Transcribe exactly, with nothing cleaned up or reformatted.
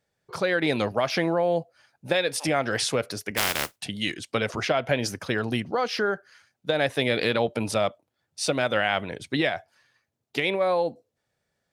clarity in the rushing role, then it's DeAndre Swift is the guy to, to use. But if Rashad Penny's the clear lead rusher, then I think it, it opens up some other avenues. But yeah, Gainwell